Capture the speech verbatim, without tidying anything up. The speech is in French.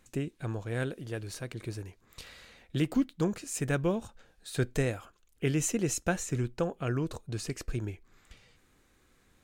J'étais à Montréal il y a de ça quelques années. L'écoute, donc, c'est d'abord se taire et laisser l'espace et le temps à l'autre de s'exprimer.